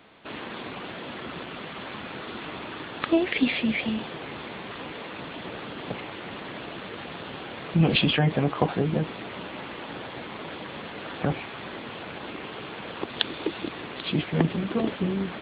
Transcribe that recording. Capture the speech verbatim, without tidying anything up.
Hey, Fifi. No, she's drinking a coffee again. Yeah. She's drinking coffee.